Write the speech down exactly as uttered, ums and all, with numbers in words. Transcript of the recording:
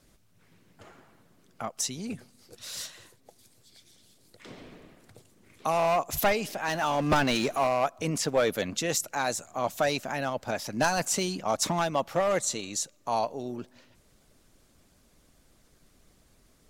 Up to you. Our faith and our money are interwoven, just as our faith and our personality, our time, our priorities are all